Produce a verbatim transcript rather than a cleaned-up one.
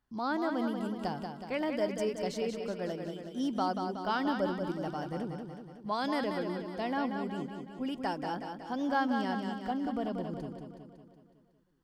ಮಾನವನಿಗಿಂತ ಕೆಳದರ್ಜೆ ಕಶೇರುಕಗಳಲ್ಲಿ ಈ ಭಾಗ ಕಾಣಬರುವುದಿಲ್ಲವಾದರೂ ವಾನರಗಳು ತಳ ಮೂಡಿ ಕುಳಿತಾಗ ಹಂಗಾಮಿಯಾಗಿ ಕಂಡುಬರಬಹುದು.